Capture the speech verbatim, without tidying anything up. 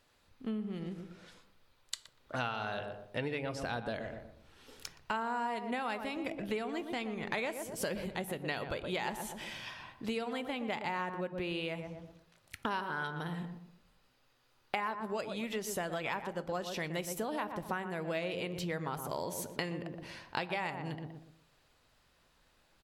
Mm-hmm. Uh, anything else to add there? Uh, no, I think the only thing, I guess, so I said no, but yes. The only thing to add would be, um, at what you just said, like after the bloodstream, they still have to find their way into your muscles. And again,